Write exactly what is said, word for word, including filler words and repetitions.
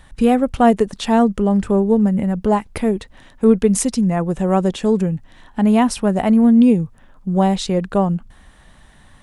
Pierre replied that the child belonged to a woman in a black coat who had been sitting there with her other children, and he asked whether anyone knew where she had gone.